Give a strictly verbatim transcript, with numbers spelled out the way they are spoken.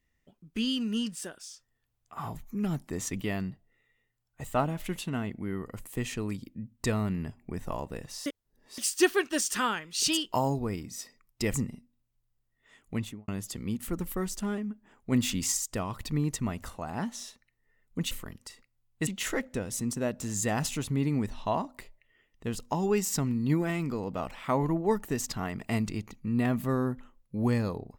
B needs us. Oh, not this again. I thought after tonight we were officially done with all this. It's different this time. She... It's always different. When she wanted us to meet for the first time? When she stalked me to my class? When she... Different. She tricked us into that disastrous meeting with Hawk? There's always some new angle about how it'll work this time, and it never will.